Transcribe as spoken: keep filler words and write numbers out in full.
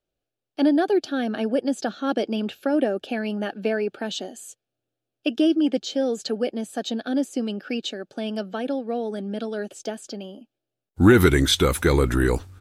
And another time I witnessed a hobbit named Frodo carrying that very precious. It gave me the chills to witness such an unassuming creature playing a vital role in Middle-earth's destiny. Riveting stuff, Galadriel.